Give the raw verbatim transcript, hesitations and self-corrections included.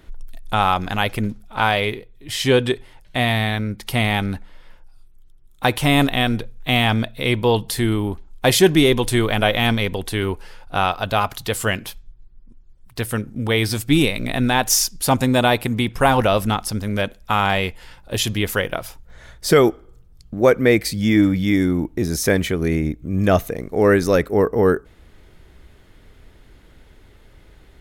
um, and I can, I should and can, I can and am able to, I should be able to, and I am able to uh, adopt different different ways of being, and that's something that I can be proud of, not something that I should be afraid of. So what makes you you is essentially nothing, or is like or or